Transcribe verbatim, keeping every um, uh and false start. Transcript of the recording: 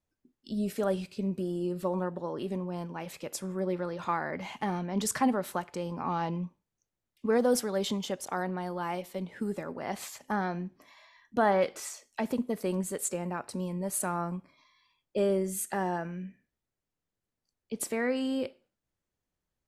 you feel like you can be vulnerable even when life gets really, really hard, um, and just kind of reflecting on where those relationships are in my life and who they're with. Um, but I think the things that stand out to me in this song is um, it's very